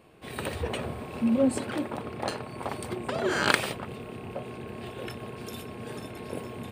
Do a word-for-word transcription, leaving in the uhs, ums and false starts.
Sobrang sakit.